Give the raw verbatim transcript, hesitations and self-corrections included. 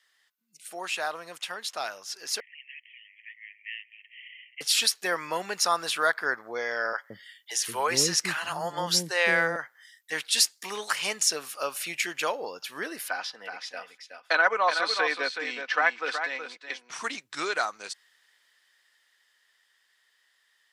foreshadowing of Turnstiles. It's certainly in that song figuring now, but it's just there are moments on this record where his voice is kind of almost there. There's just little hints of, of future Joel. It's really fascinating, fascinating stuff. stuff. And I would also, I would say, also that say that the track, track listing, listing is pretty good on this.